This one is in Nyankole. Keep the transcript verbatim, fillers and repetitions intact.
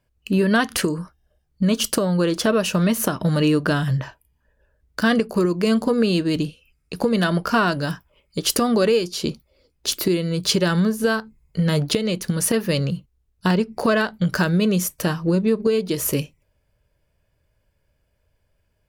UNATU n'ekitongore ky'abashomesa omuri Uganda kandi kuruga enkumi ibiri ikumi na mukaaga ekitongore eki kitwire nikiramuza na Janet Museveni arikukora nka minisita w'ebyobwegyese